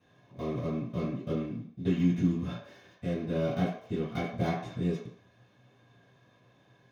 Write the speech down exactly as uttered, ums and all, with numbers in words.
on on, on, on the YouTube, and uh, I've you know I've backed it